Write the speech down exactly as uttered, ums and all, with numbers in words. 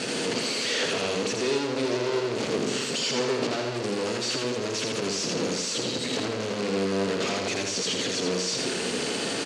Um, today will be a little shorter probably than last week. Last week was, was kind of one of the longer podcasts just because it was